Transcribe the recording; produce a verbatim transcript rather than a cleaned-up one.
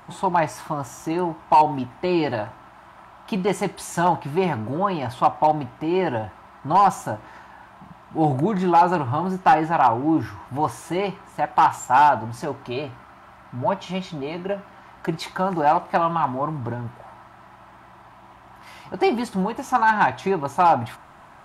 Não sou mais fã seu, palmiteira. Que decepção, que vergonha, sua palmiteira. Nossa, orgulho de Lázaro Ramos e Thaís Araújo. Você, você é passado, não sei o quê. Um monte de gente negra criticando ela porque ela namora um branco. Eu tenho visto muito essa narrativa, sabe?